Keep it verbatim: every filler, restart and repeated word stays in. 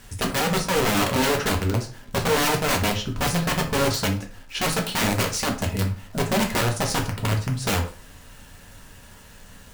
is the purpose of law on all travellers, that allows baggage to pass into the poor seat should secure that seat to him, and then he goes to sit upon it himself.